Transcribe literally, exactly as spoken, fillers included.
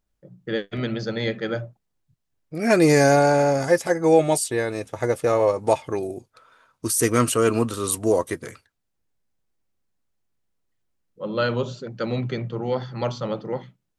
تلم الميزانية كده. يعني آه، عايز حاجة جوه مصر، يعني في حاجة فيها بحر و... واستجمام شوية لمدة أسبوع كده يعني. والله بص، انت ممكن تروح مرسى مطروح.